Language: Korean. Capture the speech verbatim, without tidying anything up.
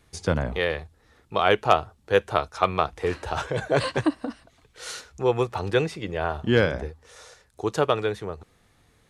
쓰잖아요. 예, 뭐 알파, 베타, 감마, 델타. 뭐 무슨 방정식이냐. 예. 고차 방정식만